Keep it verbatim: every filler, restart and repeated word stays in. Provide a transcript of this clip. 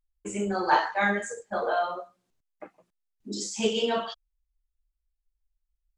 using the left arm as a pillow. I'm just taking a